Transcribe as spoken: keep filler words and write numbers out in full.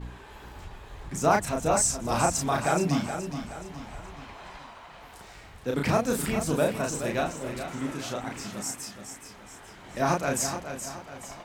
Gesagt hat das Mahatma Gandhi. Der bekannte Friedensnobelpreisträger und politische Aktivist. Er hat als